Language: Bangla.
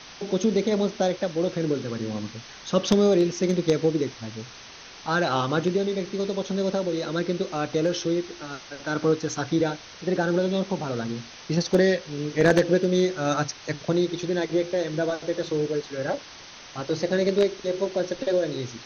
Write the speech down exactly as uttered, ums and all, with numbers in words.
প্রচুর দেখে এবং তার একটা বড় ফ্যান বলতে পারি ও আমাকে। সবসময় ও রিলসে কিন্তু কে পপই দেখতে থাকে। আর আমার যদি আমি ব্যক্তিগত পছন্দের কথা বলি, আমার কিন্তু টেলর সুইফট, তারপর হচ্ছে সাকিরা, এদের গানগুলো কিন্তু আমার খুব ভালো লাগে। বিশেষ করে উম, এরা দেখবে তুমি আহ, আজ এখনই কিছুদিন আগে একটা আহমেদাবাদে একটা শো করেছিল এরা। আহ, তো সেখানে কিন্তু কে পপ কালচারটা ওরা নিয়ে এসেছে।